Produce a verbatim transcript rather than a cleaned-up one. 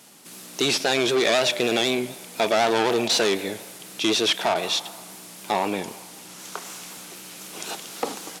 These things we ask in the name of our Lord and Savior, Jesus Christ. Amen.